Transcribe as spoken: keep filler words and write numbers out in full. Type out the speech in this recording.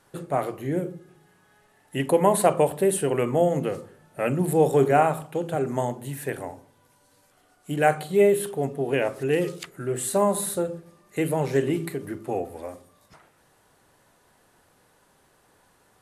par Dieu, il commence à porter sur le monde un nouveau regard totalement différent. Il acquiert ce qu'on pourrait appeler le sens évangélique du pauvre.